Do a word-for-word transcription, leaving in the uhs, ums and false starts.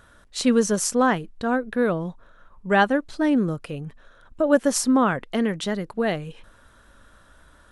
She was a slight, dark girl, rather plain-looking, but with a smart, energetic way.